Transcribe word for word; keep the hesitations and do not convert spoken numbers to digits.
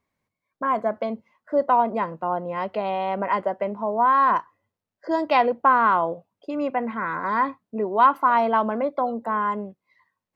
มันอาจจะเป็น คือตอน อย่างตอนเนี้ยแก มันอาจจะเป็นเพราะว่าเครื่องแกหรือเปล่าที่มีปัญหา หรือว่าไฟล์เรามันไม่ตรงกัน